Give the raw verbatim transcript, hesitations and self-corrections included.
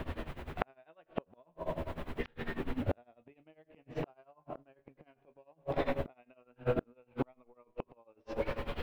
Uh, I like football. Uh, the American style, American kind of football. I know that around the world football is